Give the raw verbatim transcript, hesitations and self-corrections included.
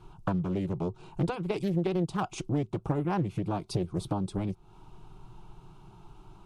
unbelievable. And don't forget, you can get in touch with the programme if you'd like to respond to anything.